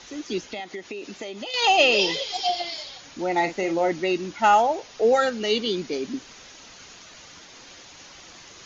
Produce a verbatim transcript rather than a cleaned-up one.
You stamp your feet and say, nay, when I say Lord Baden-Powell or Lady Baden.